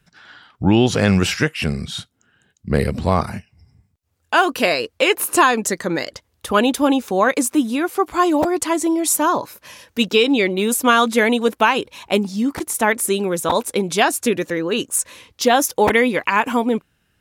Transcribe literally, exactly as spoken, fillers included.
Rules and restrictions may apply. Okay, it's time to commit. twenty twenty-four is the year for prioritizing yourself. Begin your new smile journey with Byte, and you could start seeing results in just two to three weeks. Just order your at-home